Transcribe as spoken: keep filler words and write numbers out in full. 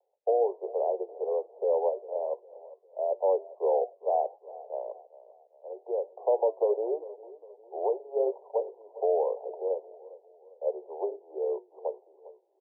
all the different items that are on sale right now at Hard Scroll dot com. And again, promo code is radio twenty-four. Again, that is radio twenty-four.